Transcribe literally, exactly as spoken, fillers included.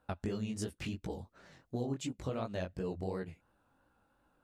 billions of people, what would you put on that billboard?